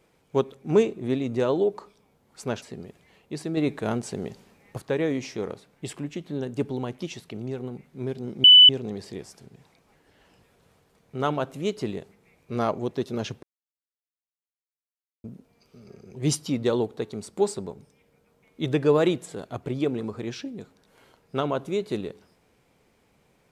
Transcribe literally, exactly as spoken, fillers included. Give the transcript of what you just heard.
Вот мы вели диалог с нашими и с американцами, повторяю еще раз, исключительно дипломатическими мирным, мир, мирными средствами. Нам ответили на вот эти наши вести диалог таким способом и договориться о приемлемых решениях, нам ответили